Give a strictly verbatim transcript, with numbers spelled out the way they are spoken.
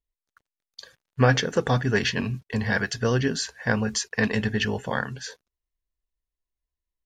Much of the population inhabits villages, hamlets and individual farms.